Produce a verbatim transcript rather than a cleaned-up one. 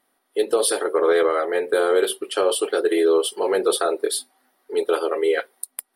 y entonces recordé vagamente haber escuchado sus ladridos momentos antes, mientras dormía.